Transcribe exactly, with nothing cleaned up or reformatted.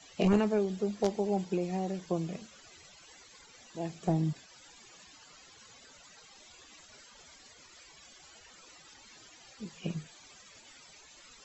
Es una pregunta un poco compleja de responder. Bastante. Okay.